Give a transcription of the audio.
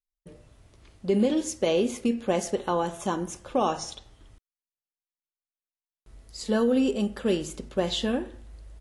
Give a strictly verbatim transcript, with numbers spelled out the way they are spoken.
The middle space we press with our thumbs crossed. Slowly increase the pressure